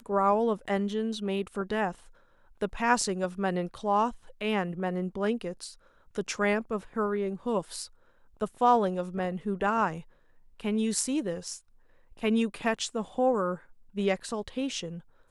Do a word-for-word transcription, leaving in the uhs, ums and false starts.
growl of engines made for death, the passing of men in cloth and men in blankets, the tramp of hurrying hoofs, the falling of men who die. Can you see this? Can you catch the horror, the exultation,